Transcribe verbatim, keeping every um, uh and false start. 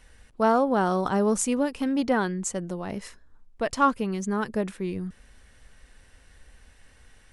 "Well, well, I will see what can be done," said the wife, "but talking is not good for you."